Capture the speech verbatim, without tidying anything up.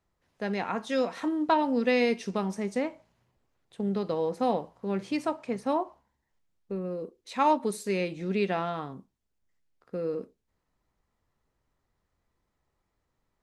그다음에 아주 한 방울의 주방 세제 정도 넣어서 그걸 희석해서 그 샤워 부스의 유리랑 그